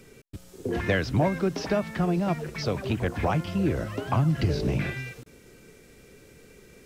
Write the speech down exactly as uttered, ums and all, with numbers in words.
There's more good stuff coming up, so keep it right here on Disney.